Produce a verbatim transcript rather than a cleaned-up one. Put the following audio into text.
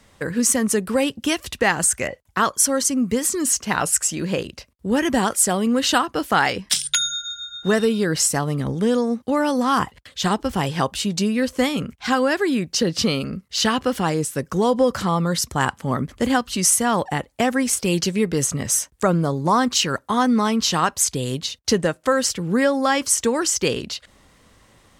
who sends a great gift basket? Outsourcing business tasks you hate? What about selling with Shopify? Whether you're selling a little or a lot, Shopify helps you do your thing, however you cha-ching. Shopify is the global commerce platform that helps you sell at every stage of your business. From the launch your online shop stage to the first real-life store stage.